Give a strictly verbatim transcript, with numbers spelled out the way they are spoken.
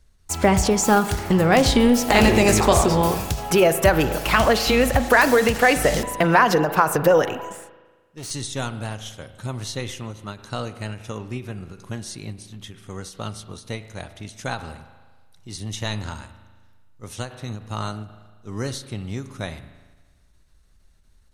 Express yourself in the right shoes. Anything is possible. D S W, countless shoes at brag-worthy prices. Imagine the possibilities. This is John Batchelor. Conversation with my colleague Anatole Lieven of the Quincy Institute for Responsible Statecraft. He's traveling. He's in Shanghai, reflecting upon the risk in Ukraine